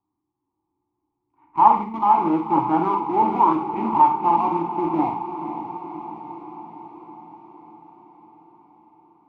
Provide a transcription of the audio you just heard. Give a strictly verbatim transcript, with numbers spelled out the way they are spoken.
How you and I live for better or worse impacts how others present.